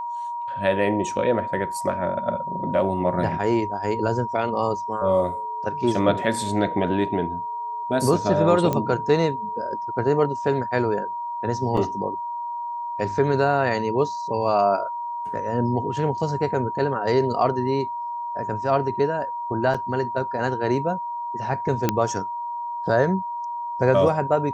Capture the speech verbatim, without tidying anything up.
خيال علمي شوية، محتاجة تسمعها لأول مرة ده يعني. حقيقي، ده حقيقي، لازم فعلا اه اسمع اه، تركيز عشان ما كده. تحسش إنك مليت منها. بس بص، في فإن برضه شاء الله. فكرتني ب... فكرتني برضه في فيلم حلو يعني، كان اسمه هوست مم. برضه. الفيلم ده يعني بص هو يعني م- بشكل مختصر كده كان بيتكلم على ايه، ان الارض دي كان في ارض كده كلها اتملت بقى بكائنات غريبه تتحكم في البشر، فاهم؟ فكان في اه. واحد بقى